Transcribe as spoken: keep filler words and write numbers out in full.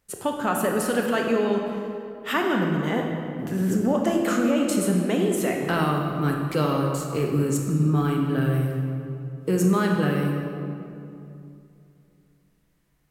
podcast, it was sort of like your, hang on a minute, what they create is amazing. Oh my God, it was mind-blowing. It was mind-blowing.